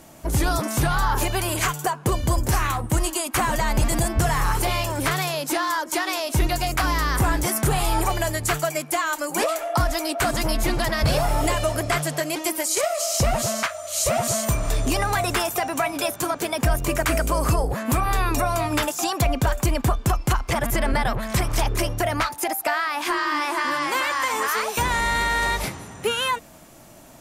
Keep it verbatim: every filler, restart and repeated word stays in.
춤춰 히비리 핫밥 뿜뿜 파우 분위기 타올라 니들 눈 돌아 땡하네 적잖네 충격일 거야 From the screen 홈런은 쳤고 내 다음을 위 어중이 도중이 중간 아니 날 보고 다쳤던 입대서 슈슈슈 You know what it is I've been running this pull up in a ghost pick up pick up boo-hoo Vroom vroom 니네 심장이 박중에 pop pop pop pedal to the metal click clack click put 'em up to the sky high high